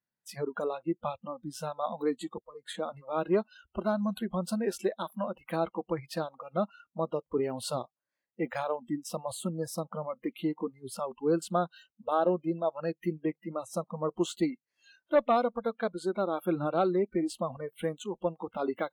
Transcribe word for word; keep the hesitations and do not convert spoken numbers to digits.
विद्यार्थीहरूका लागि पार्टनर भिसामा अंग्रेजीको परीक्षा अनिवार्य। प्रधानमन्त्री भन्छन् यसले आफ्नो अधिकारको पहिचान गर्न मद्दत पुर्याउँछ। एघारौं दिनसम्म शून्य संक्रमण देखिएको न्यू साउथ वेल्समा बाह्रौं दिनमा भने तीन व्यक्तिमा संक्रमण पुष्टि। र बाह्र पटकका विजेता राफेल नडालले पेरिसमा हुने फ्रेन्च ओपनको तालिका